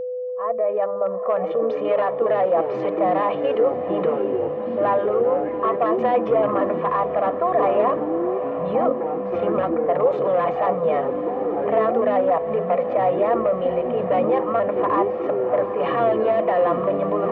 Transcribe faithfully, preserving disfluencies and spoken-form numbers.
Ada yang mengkonsumsi ratu rayap secara hidup-hidup. Lalu, apa saja manfaat ratu rayap? Yuk, simak terus ulasannya. Ratu rayap dipercaya memiliki banyak manfaat seperti halnya dalam menyembuhkan